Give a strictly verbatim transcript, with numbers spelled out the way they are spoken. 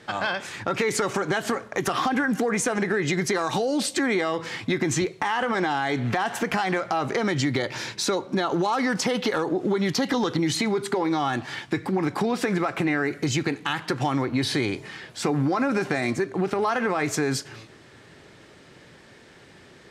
Oh. Okay, so for that's for, it's one hundred forty-seven degrees. You can see our whole studio. You can see Adam and I. That's the kind of, of image you get. So now, while you're taking, or when you take a look and you see what's going on, the, one of the coolest things about Canary is you can act upon what you see. So one of the things with a lot of devices,